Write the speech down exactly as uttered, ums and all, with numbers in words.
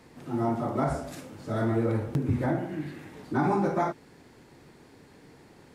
tanggal empat belas secara dihentikan, namun tetap